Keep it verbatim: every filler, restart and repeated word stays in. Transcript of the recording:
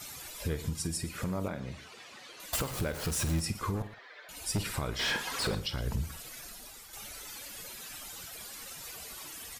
helfen sie sich von alleine. Doch bleibt das Risiko, sich falsch zu entscheiden.